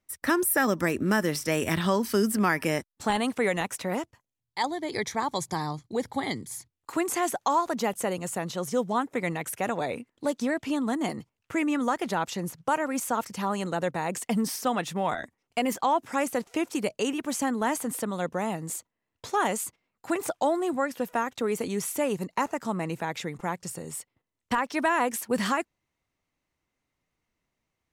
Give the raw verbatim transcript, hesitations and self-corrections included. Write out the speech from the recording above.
Come celebrate Mother's Day at Whole Foods Market. Planning for your next trip? Elevate your travel style with Quince. Quince has all the jet-setting essentials you'll want for your next getaway, like European linen, premium luggage options, buttery soft Italian leather bags, and so much more. And is all priced at fifty to eighty percent less than similar brands. Plus, Quince only works with factories that use safe and ethical manufacturing practices. Pack your bags with high